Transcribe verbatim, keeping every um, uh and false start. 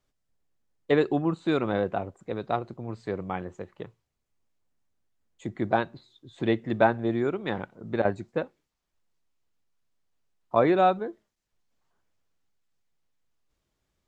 Evet, umursuyorum, evet artık. Evet, artık umursuyorum maalesef ki. Çünkü ben sü- sürekli ben veriyorum ya birazcık da. Hayır abi.